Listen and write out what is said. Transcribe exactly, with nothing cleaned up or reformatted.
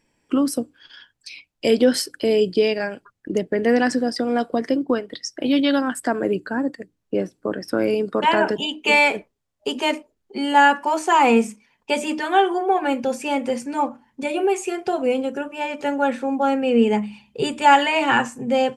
Incluso ellos eh, llegan, depende de la situación en la cual te encuentres, ellos llegan hasta medicarte. Y es por eso es Claro, importante. y que, y que la cosa es que si tú en algún momento sientes, no, ya yo me siento bien, yo creo que ya yo tengo el rumbo de mi vida, y te alejas de